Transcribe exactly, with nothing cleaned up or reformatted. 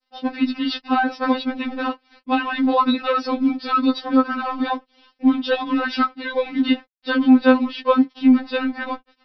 홈페이지 게시판 참여하시면 됩니다. 말머리 모아들이 따라서 문자로도 참여 가능하고요. 문자 번호 샵 일공육이, 짧은 문자는 오십 원, 긴 문자는 백 원.